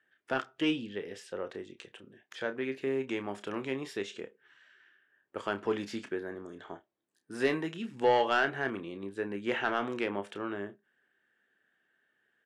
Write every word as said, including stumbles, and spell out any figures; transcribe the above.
و غیر استراتژیکتونه. شاید بگید که گیم آف ترون که نیستش که بخوایم پلیتیک بزنیم و اینها. زندگی واقعا همینه، یعنی زندگی هممون گیم آف ترونه.